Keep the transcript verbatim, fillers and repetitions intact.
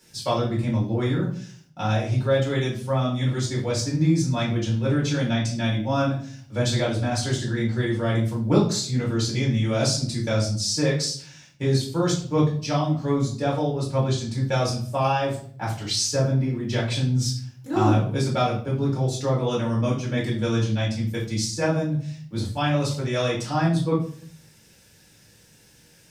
His father became a lawyer. Uh, he graduated from University of West Indies in language and literature in nineteen ninety-one, eventually got his master's degree in creative writing from Wilkes University in the U S in two thousand six. His first book, John Crow's Devil, was published in two thousand five after seventy rejections. Uh, it was about a biblical struggle in a remote Jamaican village in nineteen fifty-seven. It was a finalist for the L A Times book